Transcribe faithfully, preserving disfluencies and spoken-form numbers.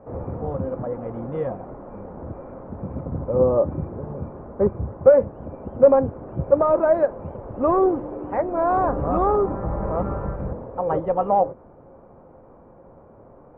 โอ้เนี่ยจะไปยังไงดีเนี่ยเออเฮ้ยเฮ้ยนั่นมันจะมาอะไรเนี่ยลุงแทงมาลุงอะไรจะมาลอก